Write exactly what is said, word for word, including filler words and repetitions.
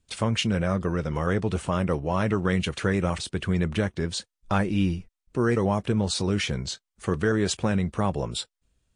function and algorithm are able to find a wider range of trade-offs between objectives, that is, Pareto optimal solutions, for various planning problems.